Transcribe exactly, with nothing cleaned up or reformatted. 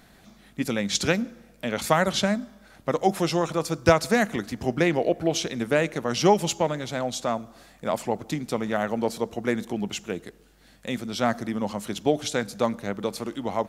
Niet alleen streng en rechtvaardig zijn, maar er ook voor zorgen dat we daadwerkelijk die problemen oplossen in de wijken waar zoveel spanningen zijn ontstaan in de afgelopen tientallen jaren, omdat we dat probleem niet konden bespreken. Een van de zaken die we nog aan Frits Bolkestein te danken hebben, dat we er überhaupt